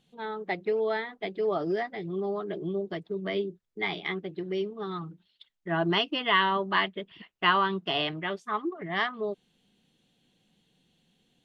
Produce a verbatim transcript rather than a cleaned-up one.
ngon. Cà chua á, cà chua ự á, đừng mua đừng mua cà chua bi. Cái này ăn cà chua bi cũng ngon. Rồi mấy cái rau ba rau ăn kèm, rau sống rồi đó, mua